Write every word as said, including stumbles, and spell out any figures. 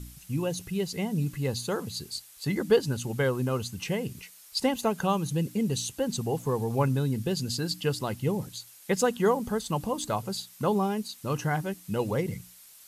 U S P S and U P S services, so your business will barely notice the change. Stamps dot com has been indispensable for over one million businesses just like yours. It's like your own personal post office. No lines, no traffic, no waiting.